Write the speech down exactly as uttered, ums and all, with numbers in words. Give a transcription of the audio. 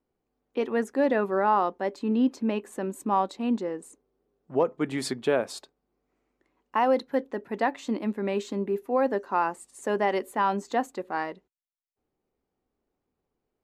It was good overall, but you need to make some small changes. What would you suggest? I would put the production information before the cost so that it sounds justified.